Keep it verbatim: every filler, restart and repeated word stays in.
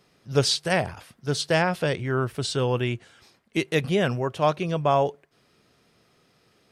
the staff, the staff at your facility, it, again, we're talking about